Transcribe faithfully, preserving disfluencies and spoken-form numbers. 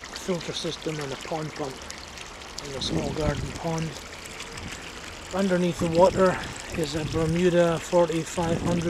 filter system and a pond pump in a small garden pond. Underneath the water is a Bermuda forty-five hundred.